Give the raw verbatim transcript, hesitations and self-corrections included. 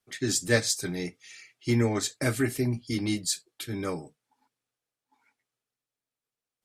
his destiny, he knows everything he needs to know.